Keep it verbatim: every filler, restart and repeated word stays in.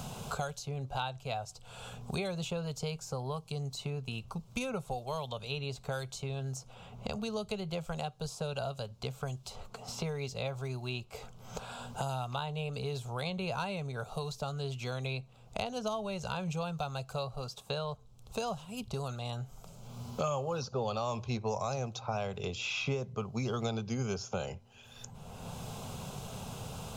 Cartoon Podcast. We are the show that takes a look into the beautiful world of eighties cartoons, and we look at a different episode of a different series every week. Uh, my name is Randy. I am your host on this journey, and as always, I'm joined by my co-host Phil. Phil, how you doing, man? Oh, what is going on, people? I am tired as shit, but we are going to do this thing.